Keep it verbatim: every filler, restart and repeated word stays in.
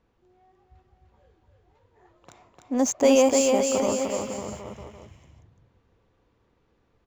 настоящая кровь